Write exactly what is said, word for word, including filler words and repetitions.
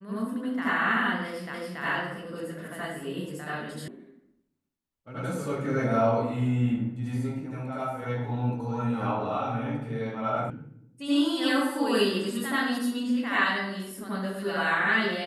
movimentada, agitada, tem coisa para fazer, restaurante. Olha só que legal. E dizem que tem um café colonial lá, né? Que é maravilhoso. Sim, eu fui. Justamente me indicaram isso quando eu fui lá. E